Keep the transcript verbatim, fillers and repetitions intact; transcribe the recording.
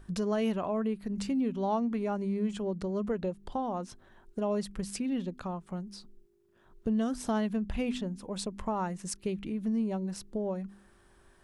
The delay had already continued long beyond the usual deliberative pause that always preceded a conference. But no sign of impatience or surprise escaped even the youngest boy.